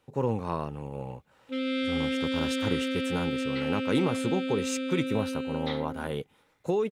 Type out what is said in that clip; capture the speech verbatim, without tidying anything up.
ところが、あの、その人たらしる秘訣なんでしょうね。なんか今すごくこれしっくりきました、この話題。こういっ